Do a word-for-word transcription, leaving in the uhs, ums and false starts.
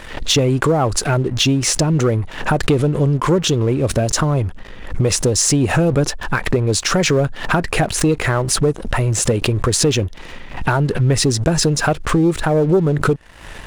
J. Grout and G. Standring had given ungrudgingly of their time. Mister C. Herbert, acting as treasurer, had kept the accounts with painstaking precision, and Missus Besant had proved how a woman could